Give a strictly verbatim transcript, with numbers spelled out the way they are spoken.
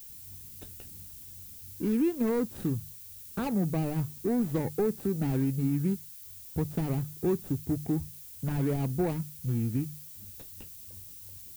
iri na otu amụbara ụzọ otu narị na iri pụtara otu puku narị abụọ na iri.